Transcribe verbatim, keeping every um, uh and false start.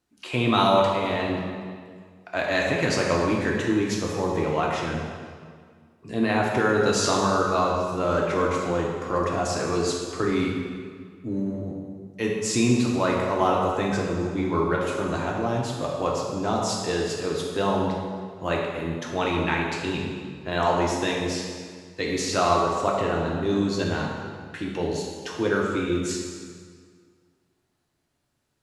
came out and I, I think it's like a week or two weeks before the election. And after the summer of the George Floyd protests, it was pretty, it seemed like a lot of the things in the movie were ripped from the headlines, but what's nuts is it was filmed like in twenty nineteen, and all these things that you saw reflected on the news and on people's Twitter feeds